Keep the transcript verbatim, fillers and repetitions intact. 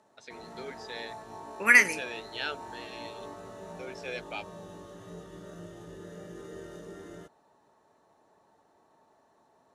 hacen un dulce, ¡órale! Dulce de ñame, dulce de papa.